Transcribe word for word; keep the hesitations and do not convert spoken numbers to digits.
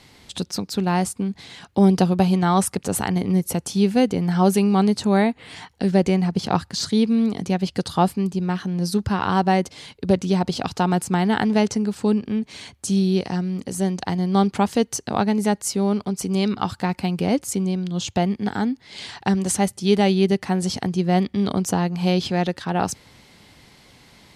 Unterstützung zu leisten. Und darüber hinaus gibt es eine Initiative, den Housing Monitor, über den habe ich auch geschrieben, die habe ich getroffen, die machen eine super Arbeit, über die habe ich auch damals meine Anwältin gefunden. Die ähm, sind eine Non-Profit-Organisation und sie nehmen auch gar kein Geld, sie nehmen nur Spenden an. Ähm, das heißt, jeder, jede kann sich an die wenden und sagen, hey, ich werde gerade aus